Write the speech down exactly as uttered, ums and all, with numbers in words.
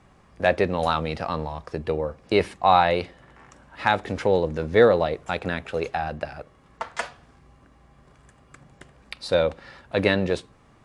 that didn't allow me to unlock the door. If I have control of the Vari-Light, I can actually add that. So again, just